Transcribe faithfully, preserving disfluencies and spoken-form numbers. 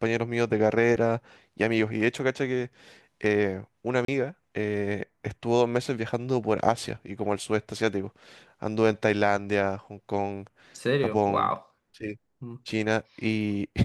compañeros míos de carrera y amigos. Y de hecho, cacha que eh, una amiga eh, estuvo dos meses viajando por Asia y como el sudeste asiático. Anduvo en Tailandia, Hong Kong, ¿En serio? Japón, Wow. sí, Mm. China y,